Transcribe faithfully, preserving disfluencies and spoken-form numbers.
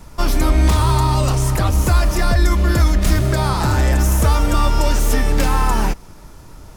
Нужно мало сказать, я люблю тебя, я самого себя.